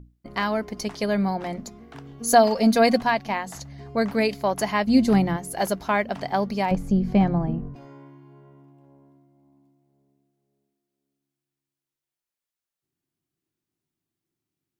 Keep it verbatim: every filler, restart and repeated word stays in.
our particular moment. So enjoy the podcast. We're grateful to have you join us as a part of the L B I C family.